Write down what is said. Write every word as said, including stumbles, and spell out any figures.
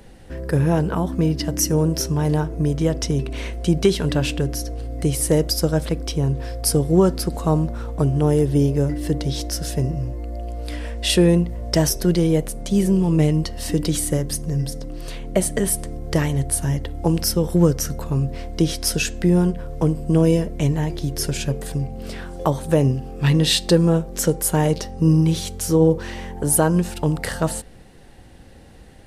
gehören auch Meditationen zu meiner Mediathek, die dich unterstützt, dich selbst zu reflektieren, zur Ruhe zu kommen und neue Wege für dich zu finden. Schön, dass du dir jetzt diesen Moment für dich selbst nimmst. Es ist deine Zeit, um zur Ruhe zu kommen, dich zu spüren und neue Energie zu schöpfen. Auch wenn meine Stimme zurzeit nicht so sanft und kraftvoll